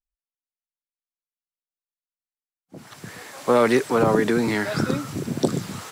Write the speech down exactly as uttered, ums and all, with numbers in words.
What are we, what are we doing here?